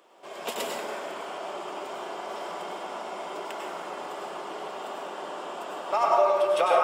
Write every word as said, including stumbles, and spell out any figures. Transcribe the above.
Not going to die.